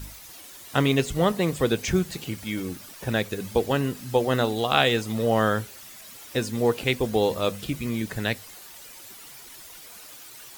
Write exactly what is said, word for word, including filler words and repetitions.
I mean, it's one thing for the truth to keep you connected, but when but when a lie is more is more capable of keeping you connected.